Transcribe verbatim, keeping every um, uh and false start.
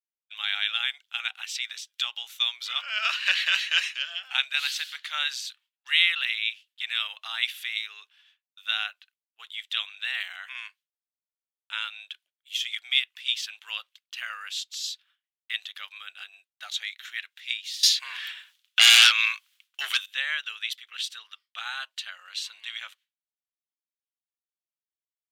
my eyeline, and I, I see this double thumbs up. And then I said, because really, you know, I feel that what you've done there, mm. and so you've made peace and brought terrorists into government, and that's how you create a peace. Mm. Um, over there, though, these people are still the bad terrorists, and do we have